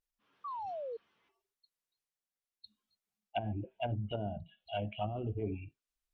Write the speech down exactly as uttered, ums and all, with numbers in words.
And at that, I turned away.